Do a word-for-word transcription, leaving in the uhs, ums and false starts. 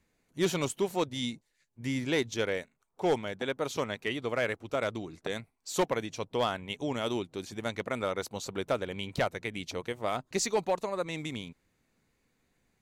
Io sono stufo di, di leggere come delle persone che io dovrei reputare adulte, sopra i diciotto anni, uno è adulto e si deve anche prendere la responsabilità delle minchiate che dice o che fa, che si comportano da bimbi min.